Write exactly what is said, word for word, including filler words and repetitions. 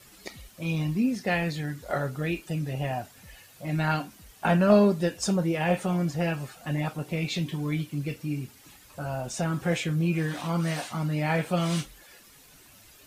And these guys are, are a great thing to have. And now, I know that some of the iPhones have an application to where you can get the uh, sound pressure meter on that on the iPhone.